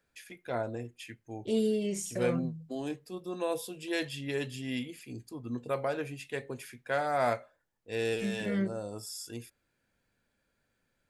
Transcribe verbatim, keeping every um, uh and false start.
ficar, né? Tipo, que vai Isso. muito do nosso dia a dia de, enfim, tudo. No trabalho a gente quer quantificar, é, Uhum. nas,